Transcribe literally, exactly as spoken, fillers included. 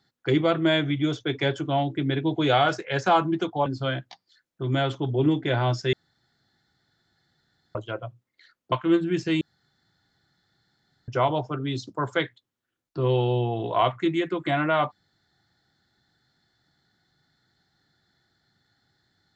कई बार मैं वीडियोज़ पे कह चुका हूँ कि मेरे को कोई आज ऐसा आदमी तो कौन सा है, तो मैं उसको बोलूँ कि हाँ, सही बहुत ज़्यादा। डॉक्यूमेंट्स भी सही, जॉब ऑफर भी इज़ परफेक्ट। तो आपके लिए तो कनाडा आप